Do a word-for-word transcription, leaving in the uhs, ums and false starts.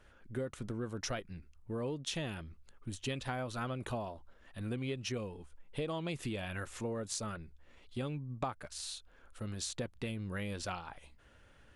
girt with the river Triton, where old Cham, whose Gentiles Ammon call, and Lymian Jove, hid Almathea and her florid son, young Bacchus, from his stepdame Rhea's eye.